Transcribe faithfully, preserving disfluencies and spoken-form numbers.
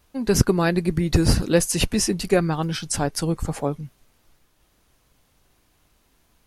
Des Gemeindegebietes lässt sich bis in die germanische Zeit zurückverfolgen.